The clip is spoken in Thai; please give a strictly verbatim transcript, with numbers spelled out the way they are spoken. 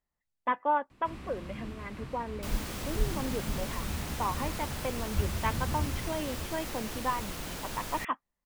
ตั๊กก็ต้องฝืนไปทำงานทุกวันเลยไม่มีวันหยุดเลยค่ะต่อให้จะเป็นวันหยุดตั๊กก็ต้องช่วยช่วยคนที่บ้านอยู่ดีเพราะตั๊กก็ขับ